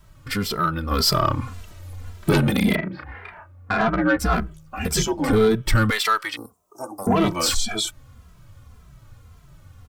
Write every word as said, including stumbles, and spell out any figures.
vouchers to earn in those um the mini games. I'm having a great time. It's so a good turn-based R P G. One of us has